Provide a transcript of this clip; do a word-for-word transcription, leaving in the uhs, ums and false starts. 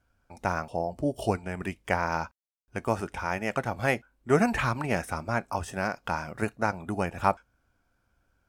ต่างๆของผู้คนในอเมริกาแล้วก็สุดท้ายเนี่ยก็ทำให้โดนัลด์ทรัมป์เนี่ยสามารถเอาชนะการเลือกตั้งด้วยนะครับ